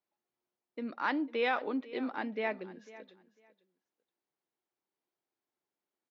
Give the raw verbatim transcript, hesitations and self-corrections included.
Im An der und im An der gelistet.